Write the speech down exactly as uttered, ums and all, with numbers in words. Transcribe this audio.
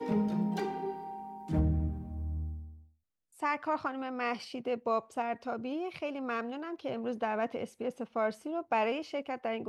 سرکار خانم مهشید باب سرتابی، خیلی ممنونم که امروز دعوت اس‌بی‌اس فارسی رو برای شرکت در این